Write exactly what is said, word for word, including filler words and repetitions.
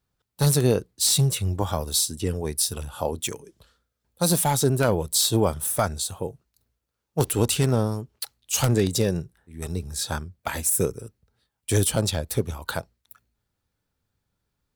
但这个心情不好的时间维持了好久，它是发生在我吃完饭的时候。我昨天呢穿着一件圆领衫，白色的，觉得穿起来特别好看。